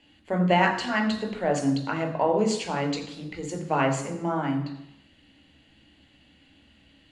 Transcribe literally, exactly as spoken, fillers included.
From that time to the present, I have always tried to keep his advice in mind.